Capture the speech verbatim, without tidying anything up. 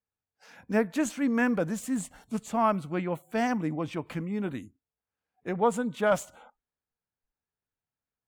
Now, just remember, this is the times where your family was your community. It wasn't just